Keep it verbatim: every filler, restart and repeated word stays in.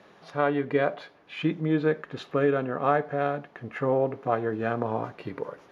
That's how you get sheet music displayed on your iPad, controlled by your Yamaha keyboard.